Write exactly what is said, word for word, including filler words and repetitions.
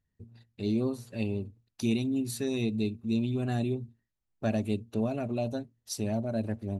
Ellos eh, quieren irse de, de, de millonarios para que toda la plata sea para